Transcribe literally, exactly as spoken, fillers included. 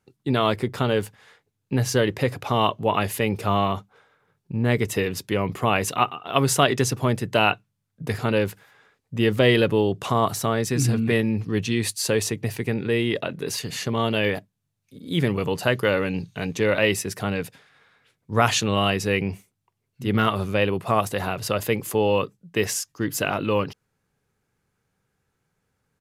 you know, I could kind of necessarily pick apart what I think are negatives beyond price. I, I was slightly disappointed that the kind of the available part sizes mm-hmm. have been reduced so significantly. Uh, the Shimano, even with Ultegra and, and Dura Ace, is kind of rationalizing the amount of available parts they have. So I think for this group set out launch,